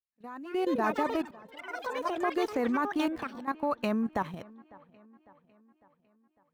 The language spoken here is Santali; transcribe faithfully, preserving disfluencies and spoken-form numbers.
ᱨᱟᱱᱤ ᱨᱮᱱ ᱨᱟᱡᱟ ᱵᱮᱜᱚᱨ ᱚᱠᱚᱭ ᱦᱚᱸ ᱜᱮ ᱥᱮᱨᱢᱟᱠᱤᱭᱟᱹ ᱠᱷᱟᱡᱽᱱᱟ ᱠᱚ ᱮᱢ ᱛᱟᱦᱮᱸᱫ ᱾